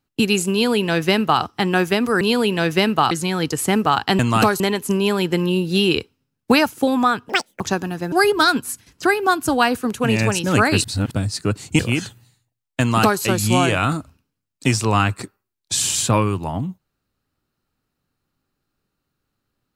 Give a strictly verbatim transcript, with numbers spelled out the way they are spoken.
it is nearly November, and November, nearly November is nearly December, and, and like, then it's nearly the new year. We are four months, October, November, three months, three months away from twenty twenty-three. Yeah, it's nearly Christmas, basically. You're a kid, and like so a slow. year is like so long.